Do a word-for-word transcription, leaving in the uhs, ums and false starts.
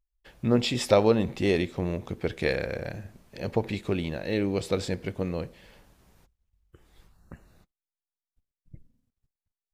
Non ci sta volentieri comunque perché è un po' piccolina e lui vuole stare sempre con noi.